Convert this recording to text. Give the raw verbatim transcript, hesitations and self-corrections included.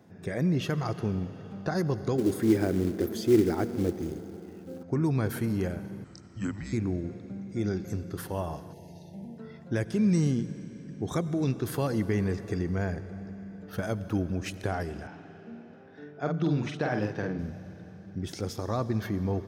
كأني شمعة تعب الضوء فيها من تفسير العتمة، كل ما في يميل إلى الانطفاء، لكني أخبئ انطفائي بين الكلمات فأبدو مشتعلة، أبدو مشتعلة مثل سراب في موقع